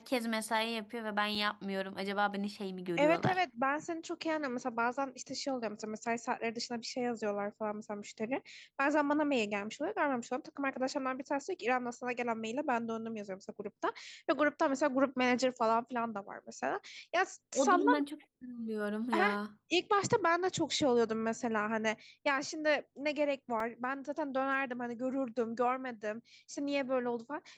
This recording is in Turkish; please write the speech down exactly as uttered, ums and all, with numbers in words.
Herkes mesai yapıyor ve ben yapmıyorum. Acaba beni şey mi Evet görüyorlar? evet, ben seni çok iyi anlıyorum. Mesela bazen işte şey oluyor, mesela mesai saatleri dışında bir şey yazıyorlar falan mesela müşteri. Bazen bana mail gelmiş oluyor, görmemiş oluyorum. Takım arkadaşlarımdan bir tanesi diyor ki İrem'den sana gelen maile ben döndüm yazıyorum mesela grupta. Ve grupta mesela grup manager falan filan da var mesela. Ya O salla. durumdan çok sinirleniyorum Heh, ya. ilk başta ben de çok şey oluyordum mesela, hani ya şimdi ne gerek var, ben zaten dönerdim, hani görürdüm görmedim işte niye böyle oldu falan.